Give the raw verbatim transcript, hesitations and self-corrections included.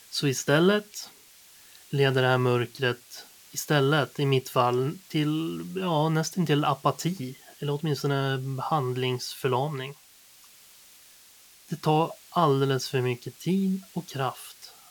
Så istället leder det här mörkret istället i mitt fall till ja, nästan till apati eller åtminstone handlingsförlamning. Det tar alldeles för mycket tid och kraft